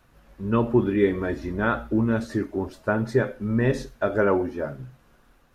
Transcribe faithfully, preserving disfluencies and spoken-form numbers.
No podria imaginar una circumstància més agreujant.